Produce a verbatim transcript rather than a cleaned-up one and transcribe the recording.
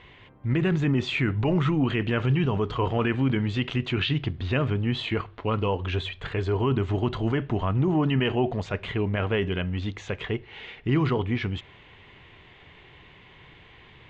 Mesdames et messieurs, bonjour et bienvenue dans votre rendez-vous de musique liturgique, bienvenue sur Point d'Orgue. Je suis très heureux de vous retrouver pour un nouveau numéro consacré aux merveilles de la musique sacrée. Et aujourd'hui, je me suis...